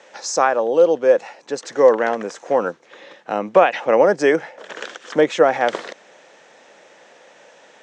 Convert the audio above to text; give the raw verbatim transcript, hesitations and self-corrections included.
side a little bit just to go around this corner. Um, but what I want to do is make sure I have